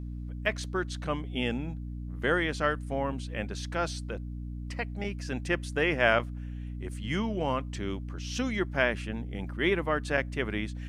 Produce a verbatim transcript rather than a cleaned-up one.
experts come in various art forms and discuss the techniques and tips they have. If you want to pursue your passion in creative arts activities,